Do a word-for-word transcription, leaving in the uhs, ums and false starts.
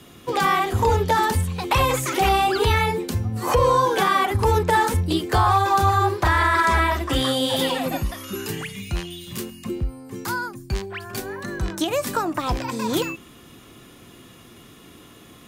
Jugar juntos es genial. Jugar juntos y compartir. ¿Quieres compartir?